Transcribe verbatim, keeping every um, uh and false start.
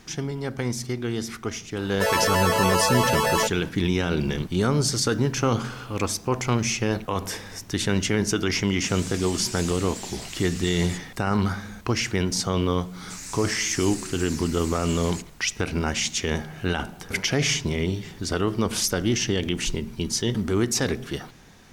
Przemienia Pańskiego jest w kościele tak zwanym pomocniczym, w kościele filialnym. I on zasadniczo rozpoczął się od tysiąc dziewięćset osiemdziesiątego ósmego roku, kiedy tam poświęcono kościół, który budowano czternaście lat. Wcześniej, zarówno w Stawiszy, jak i w Śnietnicy, były cerkwie.